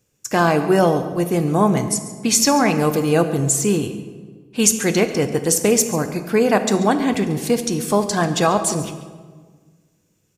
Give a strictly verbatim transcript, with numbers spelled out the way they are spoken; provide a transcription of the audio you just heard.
Sky will, within moments, be soaring over the open sea. He's predicted that the spaceport could create up to one hundred fifty full-time jobs in